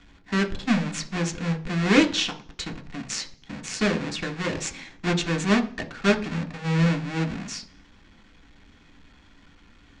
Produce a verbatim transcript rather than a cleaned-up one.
Hopkins was a great shock to the prince, and so was her voice, which was like the croaking of a young raven's.